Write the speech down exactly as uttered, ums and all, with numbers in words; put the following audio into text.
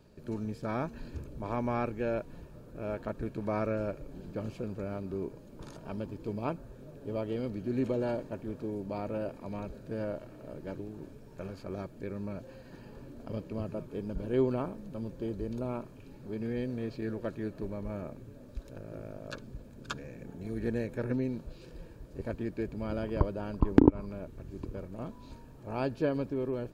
ඒ නිසා මහා මාර්ග කටයුතු බාර ජොන්සන් ෆර්නෑන්ඩෝ ඇමතිතුමාත් ඒ වගේම විදුලි බල කටයුතු බාර අමාත්‍ය ගරු තලසලා පෙරම අමතුමාටත් එන්න බැරි වුණා. නමුත් ඒ දෙන්නා වෙනුවෙන් මේ සියලු කටයුතු මම නියෝජනය කරමින් ඒ කටයුතු එතුමාලාගේ අවධානයට යොමු කරන්න කටයුතු කරනවා. රාජ්‍ය ඇමතිවරු